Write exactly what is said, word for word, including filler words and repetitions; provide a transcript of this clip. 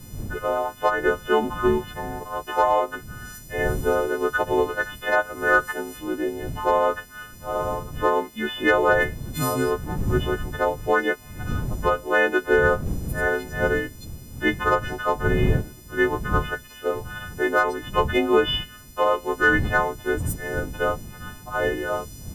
Uh, find a film crew from uh, Prague, and uh, there were a couple of expat Americans living in Prague uh, from U C L A. Uh, they were from, originally from California, but landed there and had a big production company, and they were perfect. So they not only spoke English, but were very talented, and uh, I uh,